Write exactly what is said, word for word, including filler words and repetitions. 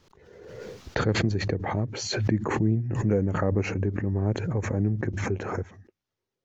Treffen sich der Papst, die Queen und ein arabischer Diplomat auf einem Gipfeltreffen.